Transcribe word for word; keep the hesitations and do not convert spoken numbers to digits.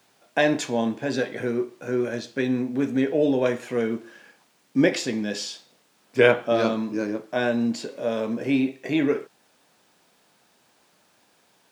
Antoine Pezek, who who has been with me all the way through mixing this. Yeah, um, yeah, yeah, yeah. And um, he he. Re-